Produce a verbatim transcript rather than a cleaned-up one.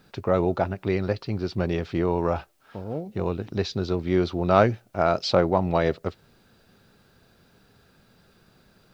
to grow organically in lettings, as many of your uh, oh. your listeners or viewers will know. Uh, so one way of, of